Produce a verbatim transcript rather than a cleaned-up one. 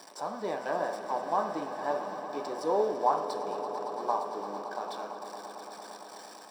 Someday on earth, or one day in heaven, it is all one to me, laughed the woodcutter.